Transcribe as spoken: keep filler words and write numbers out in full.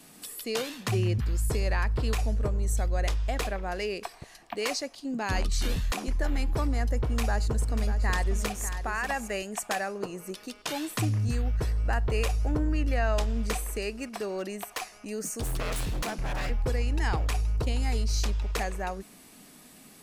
Seu dedo, será que o compromisso agora é pra valer? Deixa aqui embaixo e também comenta aqui embaixo nos comentários uns parabéns para a Luíse, que conseguiu bater um milhão de seguidores e o sucesso não vai parar por aí não. Quem aí shippa o casal